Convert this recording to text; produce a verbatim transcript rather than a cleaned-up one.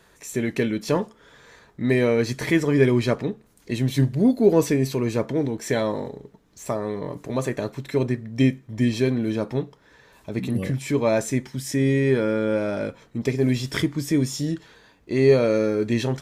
c'est lequel le tien. Mais euh, j'ai très envie d'aller au Japon. Et je me suis beaucoup renseigné sur le Japon. Donc c'est un, c'est un... Pour moi, ça a été un coup de cœur des, des, des jeunes, le Japon. Avec une ouais. culture assez poussée, euh, une technologie très poussée aussi. Et euh, des gens